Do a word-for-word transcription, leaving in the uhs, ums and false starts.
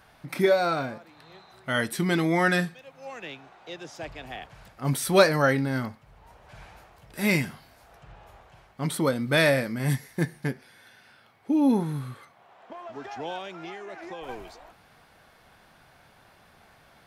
God. All right, two minute warning. Two minute warning in the second half. I'm sweating right now. Damn. I'm sweating bad, man. Whew. We're drawing near a close.